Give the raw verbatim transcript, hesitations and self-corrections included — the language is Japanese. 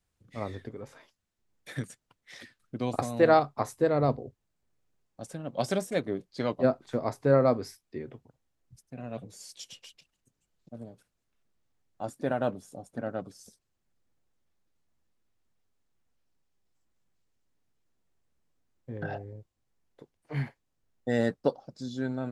あ、塗ってください。不動産アステラ、アステララボアステララボアステラ製薬違うかいや、違う、アステララブスっていうところ。アステララブス。ちょちょちょアステララブス、アステララブス。えーっと。えーっと、はちじゅうなな